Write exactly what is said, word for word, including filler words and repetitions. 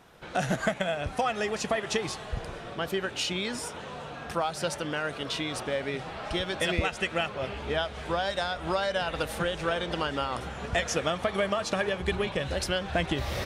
Finally, what's your favorite cheese? My favorite cheese? Processed American cheese, baby. Give it to me. In a plastic wrapper. Yep, right out, right out of the fridge, right into my mouth. Excellent, man. Thank you very much, and I hope you have a good weekend. Thanks, man. Thank you.